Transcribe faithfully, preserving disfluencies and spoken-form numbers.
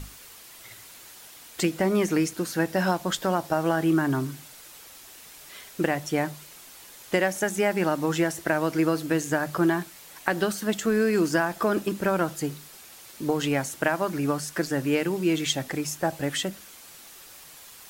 Čítanie z listu svätého apoštola Pavla Rimanom. Bratia, teraz sa zjavila Božia spravodlivosť bez zákona a dosvedčujú ju zákon i proroci. Božia spravodlivosť skrze vieru v Ježiša Krista pre všetkých.